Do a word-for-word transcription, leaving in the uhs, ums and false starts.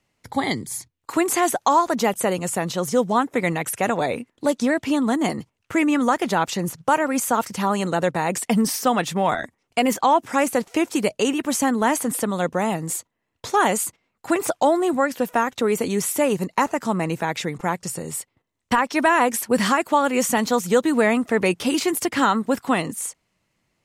Quince. Quince has all the jet-setting essentials you'll want for your next getaway, like European linen, premium luggage options, buttery soft Italian leather bags, and so much more. And is all priced at fifty to eighty percent less than similar brands. Plus, Quince only works with factories that use safe and ethical manufacturing practices. Pack your bags with high-quality essentials you'll be wearing for vacations to come with Quince.